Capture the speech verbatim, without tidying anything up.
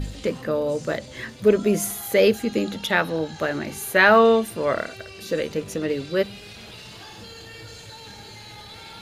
to go, but would it be safe, you think, to travel by myself, or should I take somebody with